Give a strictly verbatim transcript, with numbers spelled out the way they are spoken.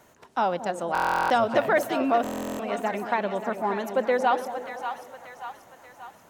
Oh, it does a lot. So okay. The first thing mostly is that incredible performance, but there's also, but there's also, but there's also, but there's also